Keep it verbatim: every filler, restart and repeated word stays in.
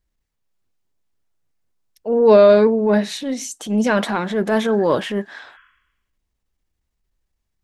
我我是挺想尝试，但是我是